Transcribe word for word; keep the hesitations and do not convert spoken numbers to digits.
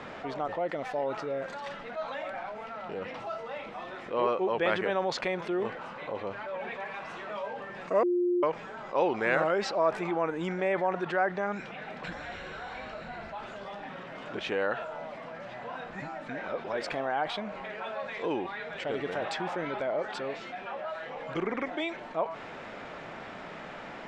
He's not quite going to follow to that. Yeah. Uh, ooh, ooh, oh, Benjamin almost came through. Oh, okay. Oh, oh, oh Nair. Nice. Oh, I think he wanted. He may have wanted the drag down. The chair. Oh, lights, camera, action. Ooh. Try to get that two frame with that up tilt. Oh.